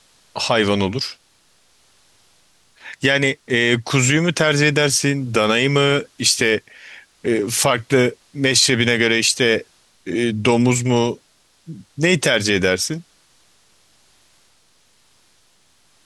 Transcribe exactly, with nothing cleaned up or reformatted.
hayvan olur? Yani e, kuzuyu mu tercih edersin, danayı mı, işte e, farklı meşrebine göre işte e, domuz mu, neyi tercih edersin?